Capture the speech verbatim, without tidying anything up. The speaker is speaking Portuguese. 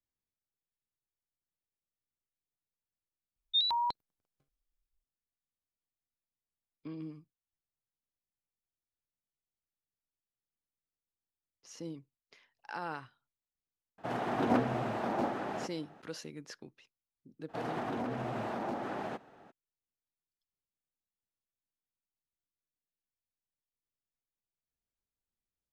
Uhum. Sim. Ah, sim, prossiga, desculpe. Depois eu...